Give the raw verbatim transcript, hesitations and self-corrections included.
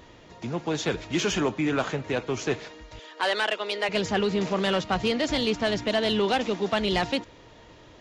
Y no puede ser. Y eso se lo pide la gente a todos ustedes. Además, recomienda que el Salud informe a los pacientes en lista de espera del lugar que ocupan y la fecha.